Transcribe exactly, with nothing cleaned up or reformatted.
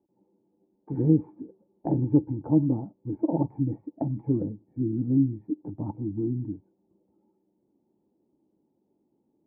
Drizzt ends up in combat with Artemis Entreri, who leaves the battle wounded.